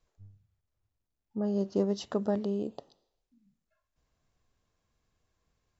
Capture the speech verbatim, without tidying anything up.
моя девочка болеет